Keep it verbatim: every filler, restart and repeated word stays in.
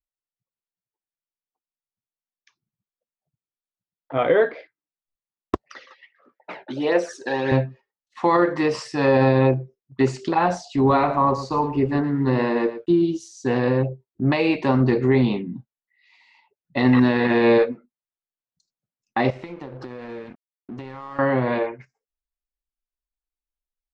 Uh, Eric? Yes, uh, for this uh, this class, you have also given a piece uh, made on the green, and uh, I think that the, they are uh,